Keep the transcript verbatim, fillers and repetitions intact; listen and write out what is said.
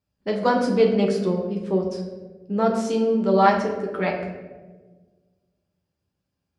They've gone to bed next door, he thought, not seeing the light at the crack.